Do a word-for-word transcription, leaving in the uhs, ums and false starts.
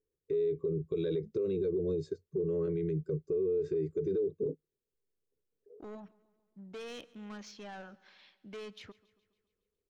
eh, con, con la electrónica, como dices tú, ¿no? A mí me encantó ese disco. ¿A ti te gustó? Oh, demasiado. De hecho,